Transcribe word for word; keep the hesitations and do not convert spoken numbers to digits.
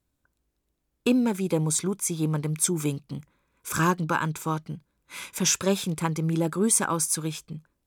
Immer wieder muss Luzi jemandem zuwinken, Fragen beantworten, versprechen, Tante Mila Grüße auszurichten.